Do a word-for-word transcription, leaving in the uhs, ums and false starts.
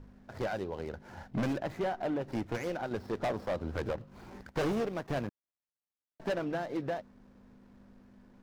أخي علي وغيره. من الأشياء التي تعين على الاستيقاظ صلاة الفجر تغيير مكان. تنام نائدة